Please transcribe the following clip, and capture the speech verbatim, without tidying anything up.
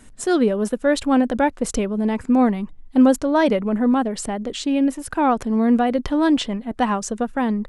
Sylvia was the first one at the breakfast table the next morning, and was delighted when her mother said that she and Missus Carleton were invited to luncheon at the house of a friend.